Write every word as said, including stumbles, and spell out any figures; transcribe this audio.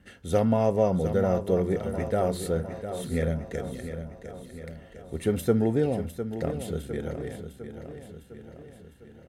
Zamává moderátorovi a vydá se směrem ke mně. O čem jste mluvila? Tam se zvědavě.